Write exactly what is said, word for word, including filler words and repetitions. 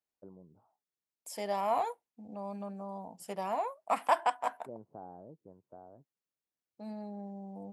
del mundo. ¿Será? No, no, no, ¿será? ¿Quién sabe? ¿Quién sabe? Mm,